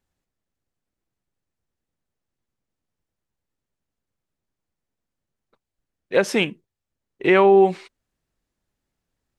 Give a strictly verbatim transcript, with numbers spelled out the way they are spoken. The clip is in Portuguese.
É assim, eu